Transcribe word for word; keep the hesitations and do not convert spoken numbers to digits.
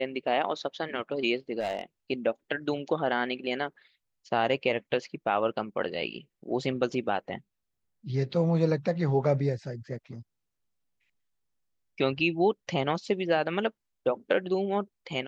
Villain दिखाया है और सबसे नोटोरियस दिखाया है कि डॉक्टर डूम को हराने के लिए ना सारे कैरेक्टर्स की पावर कम पड़ जाएगी, वो सिंपल सी बात है। ये तो मुझे लगता है कि होगा भी ऐसा एग्जैक्टली। क्योंकि वो थेनोस से भी ज्यादा मतलब डॉक्टर डूम और थेन